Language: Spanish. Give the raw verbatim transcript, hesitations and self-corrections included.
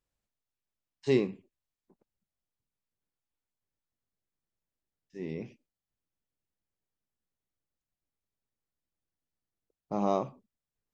Sí, sí, ajá.